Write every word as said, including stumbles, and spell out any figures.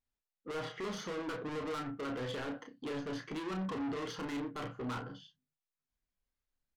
Les flors són de color blanc platejat i es descriuen com dolçament perfumades.